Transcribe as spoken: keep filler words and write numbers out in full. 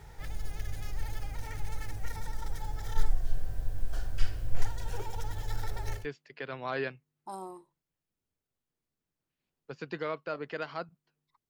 تيست كده معين. اه. بس انت جربت قبل كده حد